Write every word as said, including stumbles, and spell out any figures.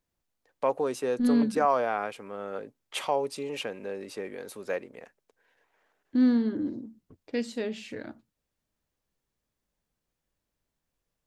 包括一些宗嗯教呀、什么超精神的一些元素在里面。嗯，这确实。